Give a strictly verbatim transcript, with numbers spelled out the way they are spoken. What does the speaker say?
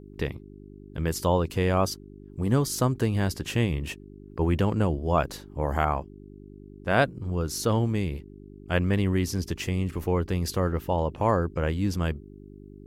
Amidst all the chaos, we know something has to change, but we don't know what or how. That was so me. I had many reasons to change before things started to fall apart, but I used my